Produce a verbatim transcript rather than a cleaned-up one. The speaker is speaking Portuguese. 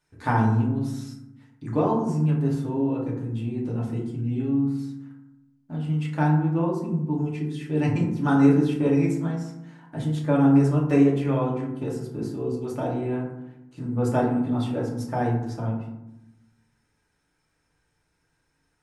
Caímos, igualzinho a pessoa que acredita na fake news. A gente caiu igualzinho, por motivos diferentes, maneiras diferentes, mas a gente caiu na mesma teia de ódio que essas pessoas gostaria, que gostariam que nós tivéssemos caído, sabe?